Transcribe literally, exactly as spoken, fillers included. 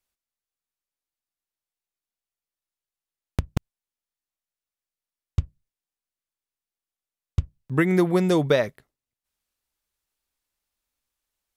Bring the window back.